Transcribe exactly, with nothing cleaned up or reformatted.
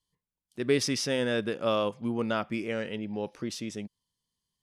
they're basically saying that uh, we will not be airing any more preseason